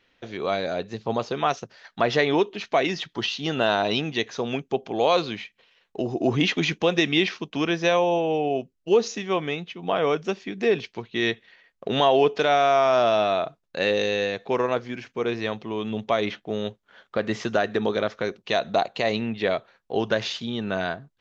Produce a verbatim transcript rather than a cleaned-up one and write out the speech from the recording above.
viu? A, a desinformação em massa. Mas já em outros países, tipo China, Índia, que são muito populosos, o, o risco de pandemias futuras é o, possivelmente o maior desafio deles, porque uma outra é, coronavírus, por exemplo, num país com, com a densidade demográfica que a, da, que a Índia ou da China.